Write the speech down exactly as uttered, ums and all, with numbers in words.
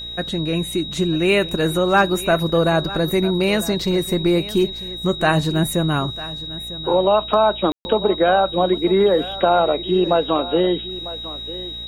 Tabatinguense de Letras. Olá, Gustavo Dourado, prazer imenso em te receber aqui no Tarde Nacional. Olá, Fátima, muito obrigado, uma alegria estar aqui mais uma vez.